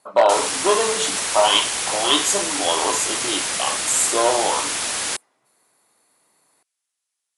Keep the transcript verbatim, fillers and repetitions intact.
about whether we should find points and models in the advanced zone.